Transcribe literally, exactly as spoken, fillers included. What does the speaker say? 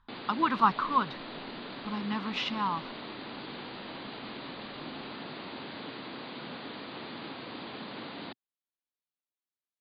I would if I could, but I never shall.